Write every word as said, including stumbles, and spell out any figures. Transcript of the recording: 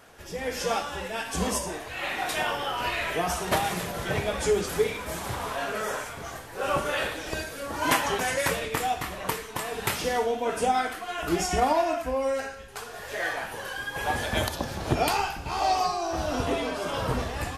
Chair shot from Not Twisted. Across the line, getting up to his feet. Not Twisted setting it up. Gonna hit him in the head with the chair one more time. He's calling for it. Chair down. Ah!